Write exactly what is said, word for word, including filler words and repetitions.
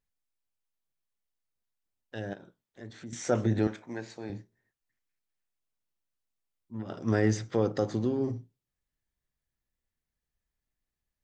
É, é difícil saber de onde começou isso. Ma- Mas, pô, tá tudo.